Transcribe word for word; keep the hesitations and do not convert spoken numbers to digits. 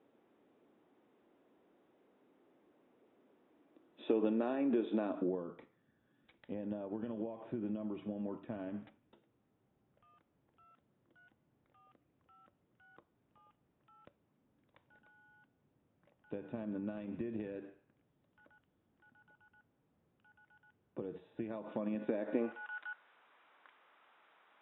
So the nine does not work. And uh, we're going to walk through the numbers one more time. That time the nine did hit. But it's, see how funny it's acting?